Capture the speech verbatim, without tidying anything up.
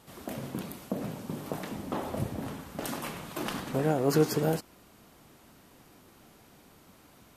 Alright, let's go to that.